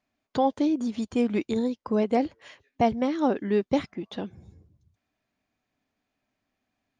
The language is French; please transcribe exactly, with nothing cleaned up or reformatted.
tenter d'éviter le Eric Weddle, Palmer le percute.